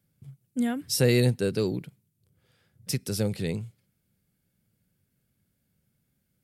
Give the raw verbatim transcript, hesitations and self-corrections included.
Ja. Säger inte ett ord. Tittar sig omkring.